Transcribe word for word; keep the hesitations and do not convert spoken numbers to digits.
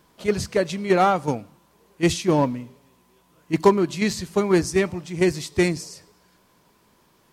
aqueles que admiravam este homem. E como eu disse, foi um exemplo de resistência.